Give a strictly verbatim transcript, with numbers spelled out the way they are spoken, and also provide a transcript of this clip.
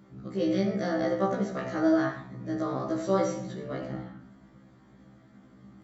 Okay, then uh, at the bottom is white colour lah. The door, the floor is seems to be white colour.